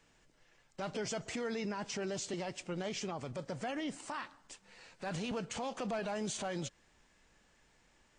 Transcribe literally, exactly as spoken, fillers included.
that there's a purely naturalistic explanation of it. But the very fact that he would talk about Einstein's